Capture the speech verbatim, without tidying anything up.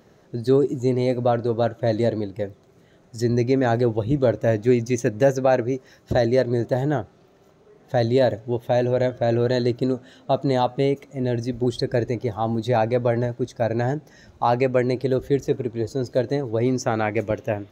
जो जिन्हें एक बार दो बार फेलियर मिल गए। ज़िंदगी में आगे वही बढ़ता है जो जिसे दस बार भी फेलियर मिलता है ना, फेलियर वो फेल हो रहे हैं फेल हो रहे हैं लेकिन अपने आप में एक एनर्जी बूस्ट करते हैं कि हाँ मुझे आगे बढ़ना है, कुछ करना है, आगे बढ़ने के लिए फिर से प्रिपरेशंस करते हैं, वही इंसान आगे बढ़ता है।